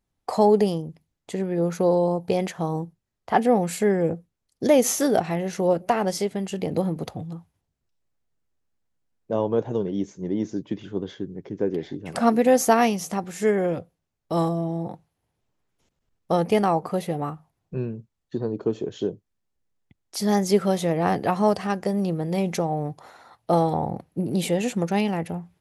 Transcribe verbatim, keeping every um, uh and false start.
coding，就是比如说编程，它这种是类似的，还是说大的细分支点都很不同呢？那我没有太懂你的意思，你的意思具体说的是，你可以再解释一下就 吗？computer science 它不是呃呃电脑科学吗？嗯，计算机科学是。计算机科学，然然后它跟你们那种，嗯、你你学的是什么专业来着？